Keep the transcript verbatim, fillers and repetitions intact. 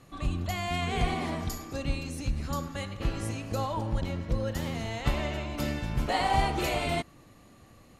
Me there, but easy come and easy go when it wouldn't. Begging.